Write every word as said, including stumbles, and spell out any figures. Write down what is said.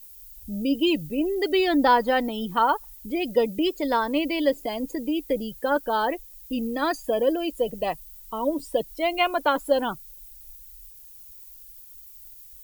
मिगी बिंद बी अंदाजा नेईं हा जे गड्डी चलाने दे लसैंस दी तरीकाकार इन्ना सरल होई सकदा ऐ। अऊं सच्चैं गै मतासर आं!